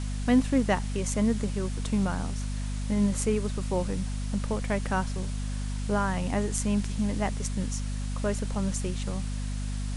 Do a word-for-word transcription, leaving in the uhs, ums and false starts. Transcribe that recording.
When through that he ascended the hill for two miles, and then the sea was before him, and Portray Castle, lying, as it seemed to him at that distance, close upon the seashore.